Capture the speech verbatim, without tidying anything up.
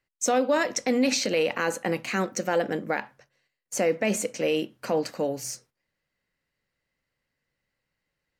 So I worked initially as an account development rep. So basically cold calls.